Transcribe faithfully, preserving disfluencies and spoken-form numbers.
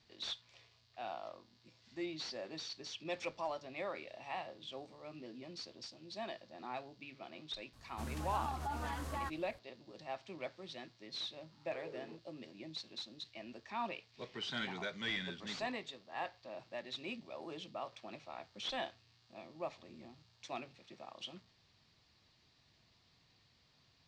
Uh, these, uh, this, this metropolitan area has over a million citizens in it, and I will be running, say, county-wide. And if elected, would have to represent this uh, better than a million citizens in the county. What percentage now, of that million is Negro? The percentage of that uh, that is Negro is about twenty-five percent, uh, roughly uh, two hundred fifty thousand.